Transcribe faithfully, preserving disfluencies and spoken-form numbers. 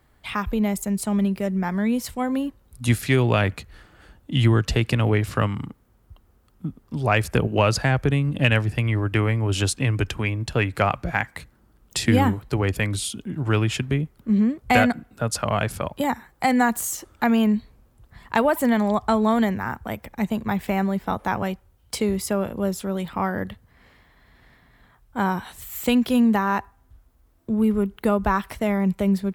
happiness and so many good memories for me. Do you feel like you were taken away from life that was happening and everything you were doing was just in between till you got back to yeah. the way things really should be? Mm-hmm. That, and that's how I felt. Yeah. And that's, I mean, I wasn't al- alone in that. Like, I think my family felt that way too. So it was really hard uh, thinking that we would go back there and things would